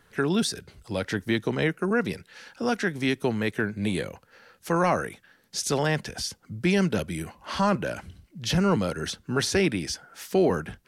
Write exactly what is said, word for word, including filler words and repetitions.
maker Lucid, electric vehicle maker Rivian, electric vehicle maker NIO, Ferrari, Stellantis, B M W, Honda, General Motors, Mercedes, Ford,